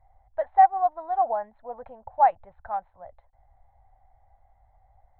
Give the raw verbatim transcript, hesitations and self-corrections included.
but several of the little ones were looking quite disconsolate.